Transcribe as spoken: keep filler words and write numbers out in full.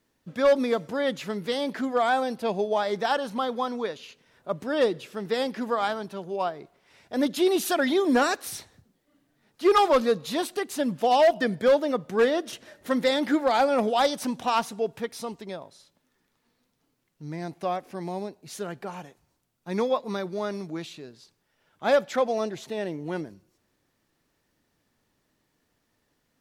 Build me a bridge from Vancouver Island to Hawaii. That is my one wish. A bridge from Vancouver Island to Hawaii. And the genie said, are you nuts? Do you know the logistics involved in building a bridge from Vancouver Island to Hawaii? It's impossible. Pick something else. The man thought for a moment. He said, I got it. I know what my one wish is. I have trouble understanding women.